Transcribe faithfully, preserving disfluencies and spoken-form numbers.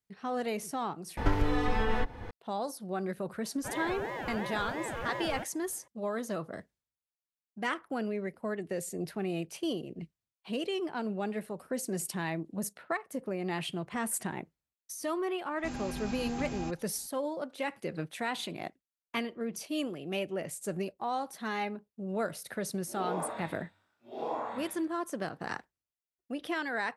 holiday songs. Paul's Wonderful Christmas Time and John's Happy Xmas, War is Over. Back when we recorded this in twenty eighteen, hating on Wonderful Christmas Time was practically a national pastime. So many articles were being written with the sole objective of trashing it, and it routinely made lists of the all-time worst Christmas songs ever. We had some thoughts about that. We counteract